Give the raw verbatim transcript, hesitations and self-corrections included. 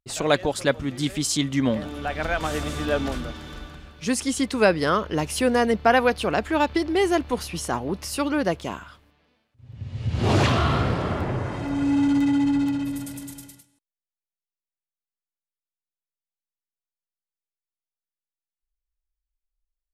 sur la course la plus difficile du monde. Jusqu'ici tout va bien, l'Acciona n'est pas la voiture la plus rapide, mais elle poursuit sa route sur le Dakar.